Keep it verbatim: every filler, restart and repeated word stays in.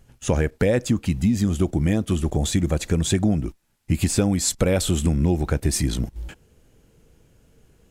só repete o que dizem os documentos do Concílio Vaticano segundo e que são expressos no Novo Catecismo.